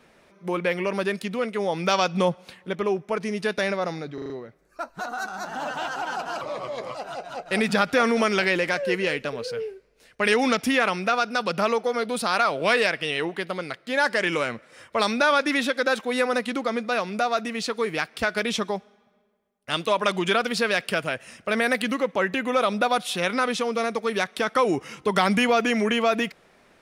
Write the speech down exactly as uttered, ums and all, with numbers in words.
બોલ બેંગ્લોરમાં જઈને કીધું ને કે હું અમદાવાદનો, એટલે પેલો ઉપરથી નીચે ત્રણ વાર અમને જોયો હોય. એની જાતે અનુમાન લગાવી લે કે આ કેવી આઈટમ હશે. પણ એવું નથી યાર, અમદાવાદના બધા લોકો મેં કીધું સારા હોય યાર, કંઈ એવું કે તમે નક્કી ના કરી લો એમ. પણ અમદાવાદી વિશે કદાચ કોઈએ મને કીધું કે અમિતભાઈ અમદાવાદી વિશે કોઈ વ્યાખ્યા કરી શકો? આમ તો આપણા ગુજરાત વિશે વ્યાખ્યા થાય, પણ મેં એને કીધું કે પર્ટિક્યુલર અમદાવાદ શહેરના વિશે હું તને તો કોઈ વ્યાખ્યા કહું તો ગાંધીવાદી, મૂડીવાદી